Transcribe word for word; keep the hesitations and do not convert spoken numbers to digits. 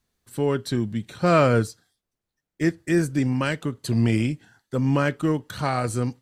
forward to, because it is the micro, to me, the microcosm